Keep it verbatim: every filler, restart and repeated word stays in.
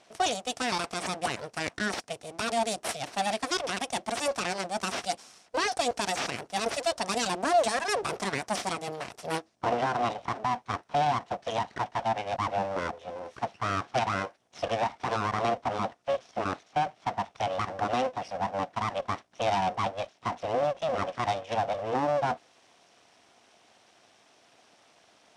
politica alla Casa Bianca, ospiti Dario Ricci e Federico Verbari, che presenteranno due testi molto interessanti. Innanzitutto Daniele, buongiorno e ben trovato su Radio Immagine. Buongiorno Elisabetta, a te e a tutti gli ascoltatori di Radio Immagine. Questa sera ci divertiremo veramente moltissimo, forse perché l'argomento ci permetterà di partire dagli Stati Uniti, ma di fare il giro del mondo